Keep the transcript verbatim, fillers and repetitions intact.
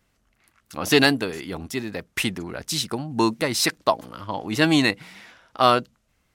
哦，所以咱就用这个来譬如啦，只是讲无介适当啦吼。为什么呢？呃，